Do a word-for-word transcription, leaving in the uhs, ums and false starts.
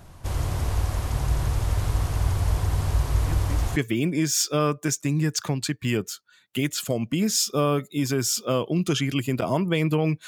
Für wen ist äh, das Ding jetzt konzipiert? Geht's vom bis? Äh, ist es äh, unterschiedlich in der Anwendung?